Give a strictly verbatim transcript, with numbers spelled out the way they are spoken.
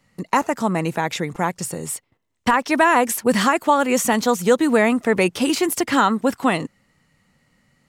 and ethical manufacturing practices. Pack your bags with high-quality essentials you'll be wearing for vacations to come with Quince.